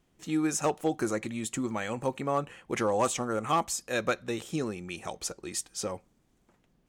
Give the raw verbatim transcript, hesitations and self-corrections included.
you is helpful, because I could use two of my own Pokemon, which are a lot stronger than Hops, uh, but the healing me helps at least, so